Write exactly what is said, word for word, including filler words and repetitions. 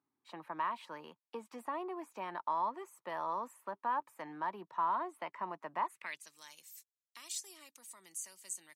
From Ashley is designed to withstand all the spills, slip-ups, and muddy paws that come with the best parts of life. Ashley high-performance sofas and